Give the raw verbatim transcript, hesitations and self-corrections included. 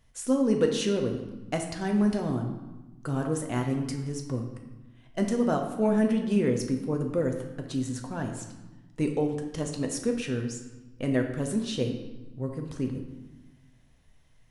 Slowly but surely, as time went on, God was adding to his book, until about four hundred years before the birth of Jesus Christ, the Old Testament scriptures, in their present shape, were completed.